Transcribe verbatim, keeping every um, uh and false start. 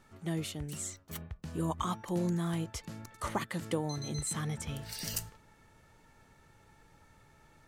notions. You're up all night, crack of dawn insanity.